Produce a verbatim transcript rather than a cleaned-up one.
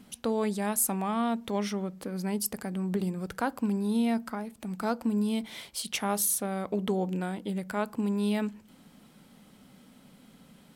что я сама тоже вот, знаете, такая думаю, блин, вот как мне кайф, там, как мне сейчас удобно, или как мне